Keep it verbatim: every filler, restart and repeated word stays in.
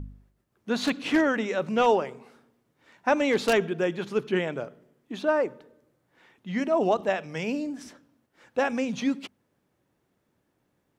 The security of knowing. How many are saved today? Just lift your hand up. You're saved. Do you know what that means? That means you